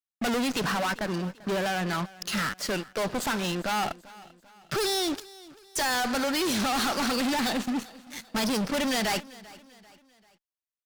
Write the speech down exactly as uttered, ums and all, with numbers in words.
บรรลุนิติภาวะกันเยอะแล้วเนาะค่ะส่วนตัวผู้ฟังเองก็เพิ่งจะบรรลุนิติภาวะมาไม่นานหมายถึงผู้ดำเนินราย